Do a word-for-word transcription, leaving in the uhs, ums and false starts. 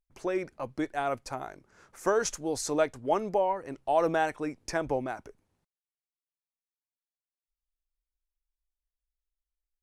played a bit out of time. First, we'll select one bar and automatically tempo map it.